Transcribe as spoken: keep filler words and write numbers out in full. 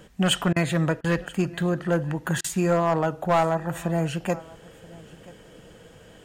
No es coneix amb exactitud l'advocació a la qual es refereix aquest